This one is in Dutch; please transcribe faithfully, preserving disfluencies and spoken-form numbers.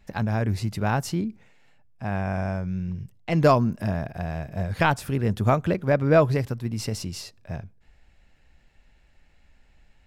aan de huidige situatie. Um, en dan uh, uh, uh, gratis voor iedereen toegankelijk. We hebben wel gezegd dat we die sessies... Uh,